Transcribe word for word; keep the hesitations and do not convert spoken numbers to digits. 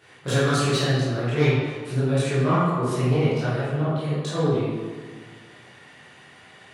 But I must return to my dream, for the most remarkable thing in it I have not yet told you.